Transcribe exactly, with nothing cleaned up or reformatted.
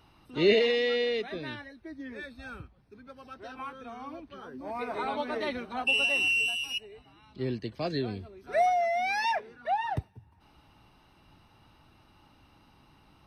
Eita. Ele pediu. Tu bebeu pra bater a patrão. Cala a boca dele, Júlio. Cala a boca dele. Ele tem que fazer, velho.